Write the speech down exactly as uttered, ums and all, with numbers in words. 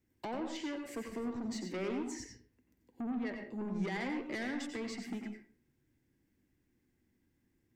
Als je vervolgens weet hoe, je, hoe jij er specifiek